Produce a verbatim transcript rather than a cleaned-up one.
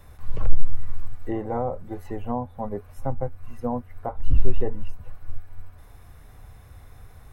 Et là, de ces gens sont les sympathisants du Parti socialiste.